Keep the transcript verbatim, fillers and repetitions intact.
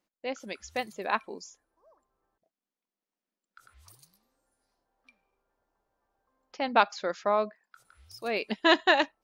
There's some expensive apples. Ten bucks for a frog. Sweet.